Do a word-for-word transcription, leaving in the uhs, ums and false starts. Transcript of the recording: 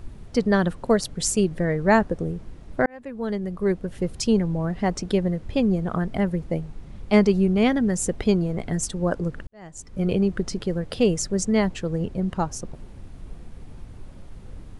did not of course proceed very rapidly, for everyone in the group of fifteen or more had to give an opinion on everything, and a unanimous opinion as to what looked best in any particular case was naturally impossible.